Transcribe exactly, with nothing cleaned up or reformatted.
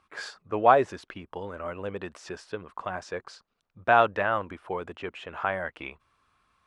the wisest people in our limited system of classics, bowed down before the Egyptian hierarchy.